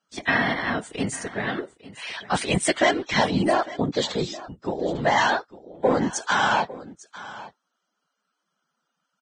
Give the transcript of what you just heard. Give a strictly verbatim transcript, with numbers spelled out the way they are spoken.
auf Instagram, auf Instagram Carina unterstrich Gromer und äh,